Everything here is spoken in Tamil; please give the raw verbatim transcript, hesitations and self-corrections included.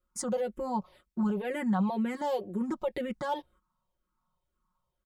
சுடுறப்போ ஒருவேளை நம்ம மேல குண்டு பட்டு விட்டால்?